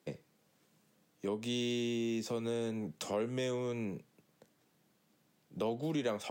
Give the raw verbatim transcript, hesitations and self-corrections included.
여기서는 덜 매운 너구리랑